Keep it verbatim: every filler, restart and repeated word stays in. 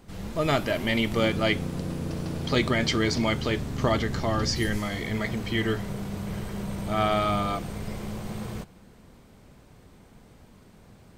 well, not that many, but like play Gran Turismo. I played Project Cars here in my in my computer. Uh,